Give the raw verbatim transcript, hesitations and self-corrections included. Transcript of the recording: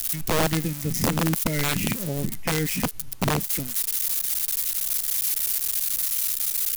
recorded in the civil parish of Church Broughton.